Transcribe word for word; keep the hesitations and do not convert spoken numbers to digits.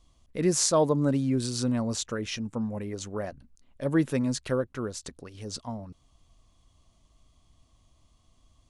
It is seldom that he uses an illustration from what he has read. Everything is characteristically his own.